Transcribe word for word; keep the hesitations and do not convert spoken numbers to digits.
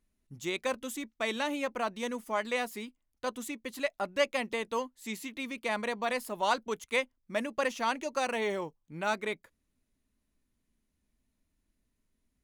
ਜੇਕਰ ਤੁਸੀਂ ਪਹਿਲਾਂ ਹੀ ਅਪਰਾਧੀਆਂ ਨੂੰ ਫੜ ਲਿਆ ਸੀ, ਤਾਂ ਤੁਸੀਂ ਪਿਛਲੇ ਅੱਧੇ ਘੰਟੇ ਤੋਂ ਸੀ ਸੀ ਟੀ ਵੀ ਕੈਮਰੇ ਬਾਰੇ ਸਵਾਲ ਪੁੱਛ ਕੇ ਮੈਨੂੰ ਪਰੇਸ਼ਾਨ ਕਿਉਂ ਕਰ ਰਹੇ ਹੋ? ਨਾਗਰਿਕ